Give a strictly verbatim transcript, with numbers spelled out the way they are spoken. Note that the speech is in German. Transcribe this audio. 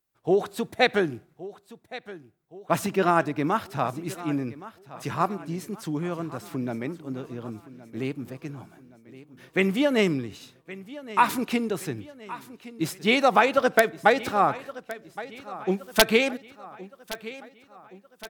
hoch zu peppeln. Was sie gerade gemacht haben, ist ihnen, sie haben diesen Zuhörern das Fundament unter ihrem Leben weggenommen. Wenn wir nämlich Affenkinder sind, ist jeder weitere Beitrag um vergeben,